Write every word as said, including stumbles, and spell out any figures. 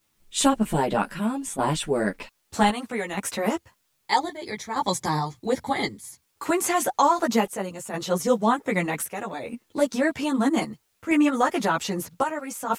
Shopify.com slash work. Planning for your next trip? Elevate your travel style with Quince. Quince has all the jet-setting essentials you'll want for your next getaway, like European linen, premium luggage options, buttery soft